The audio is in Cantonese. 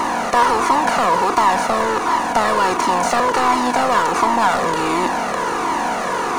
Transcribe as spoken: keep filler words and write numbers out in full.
大號風球好大風，大圍田心街依家橫風橫雨。